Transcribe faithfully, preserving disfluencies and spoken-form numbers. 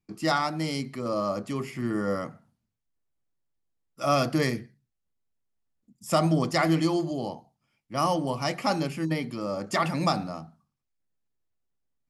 加那个就是呃对三部加去六部，然后我还看的是那个加长版的。